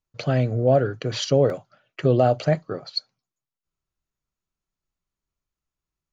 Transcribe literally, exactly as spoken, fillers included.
applying water to soil to allow plant growth.